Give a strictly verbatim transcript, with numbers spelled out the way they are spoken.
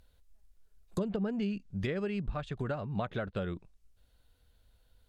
కొంతమంది దేవరీ భాష కూడా మాట్లాడతారు.